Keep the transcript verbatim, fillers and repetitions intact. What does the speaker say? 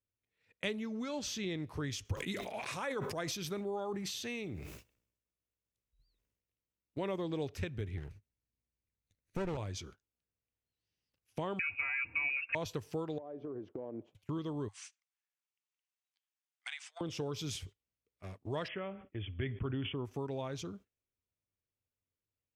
And you will see increased, higher prices than we're already seeing. One other little tidbit here. Fertilizer. Farm cost of fertilizer has gone through the roof. Many foreign sources, uh, Russia is a big producer of fertilizer.